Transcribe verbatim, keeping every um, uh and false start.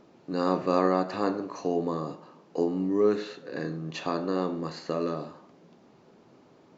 Navratan Korma Omurice and Chana Masala